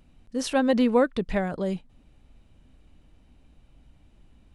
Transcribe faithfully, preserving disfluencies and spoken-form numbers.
This remedy worked, apparently.